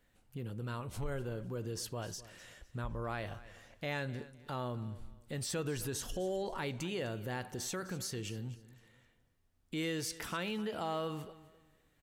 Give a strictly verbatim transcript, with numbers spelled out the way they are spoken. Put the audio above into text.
you know, the mount where the where this was, Mount Moriah. And um, and so there's this whole idea that the circumcision is kind of